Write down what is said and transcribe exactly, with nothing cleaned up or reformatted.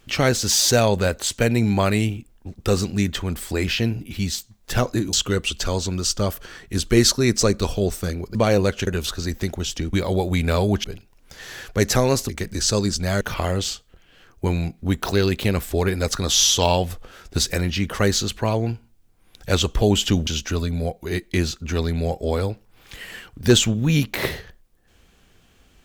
tries to sell that spending money doesn't lead to inflation. He's tell scripts or tells them this stuff is basically, it's like the whole thing. They buy electric cars because they think we're stupid. We are what we know, which by telling us to get, they sell these narrow cars when we clearly can't afford it, and that's going to solve this energy crisis problem, as opposed to just drilling more is drilling more oil. This week,